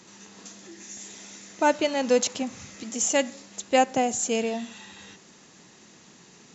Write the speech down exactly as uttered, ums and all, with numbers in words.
папины дочки пятьдесят пятая серия